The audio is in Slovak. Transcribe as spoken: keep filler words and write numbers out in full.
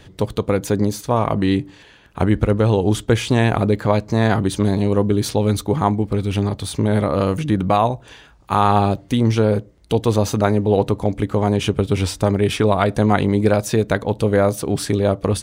tohto predsedníctva, aby, aby prebehlo úspešne, adekvátne, aby sme neurobili slovenskú hanbu, pretože na to Smer vždy dbal. A tým, že toto zasadanie bolo o to komplikovanejšie, pretože sa tam riešila aj téma imigrácie, tak o to viac úsilia proste